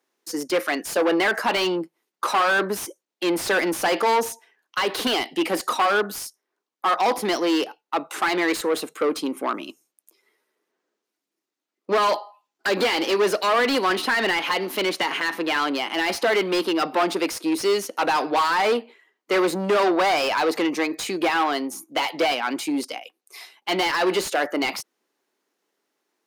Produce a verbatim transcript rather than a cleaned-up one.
is different. So when they're cutting carbs in certain cycles, I can't, because carbs are ultimately a primary source of protein for me. Well, again, it was already lunchtime and I hadn't finished that half a gallon yet. And I started making a bunch of excuses about why there was no way I was going to drink two gallons that day on Tuesday. And then I would just start the next